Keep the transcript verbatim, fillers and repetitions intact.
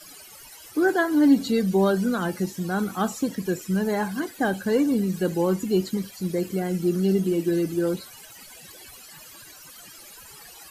Buradan Haliç'i, Boğaz'ın arkasından Asya kıtasını veya hatta Karadeniz'de Boğaz'ı geçmek için bekleyen gemileri bile görebiliyoruz.